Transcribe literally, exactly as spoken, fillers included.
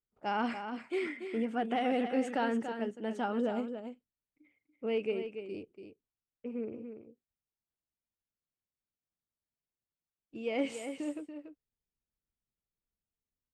का ये पता है मेरे को, इसका आंसर कल्पना चावला है। वही गई थी। यस।